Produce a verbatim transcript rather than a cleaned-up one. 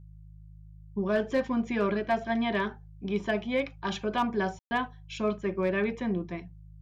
Ugaltze funtzio horretaz gainera, gizakiek askotan plazera sortzeko erabiltzen dute.